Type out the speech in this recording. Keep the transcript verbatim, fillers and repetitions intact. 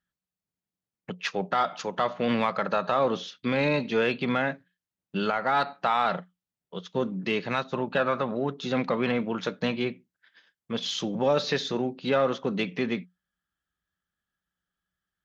तो छोटा छोटा फोन हुआ करता था और उसमें जो है कि मैं लगातार उसको देखना शुरू किया था, तो वो चीज हम कभी नहीं भूल सकते हैं कि मैं सुबह से शुरू किया और उसको देखते देखते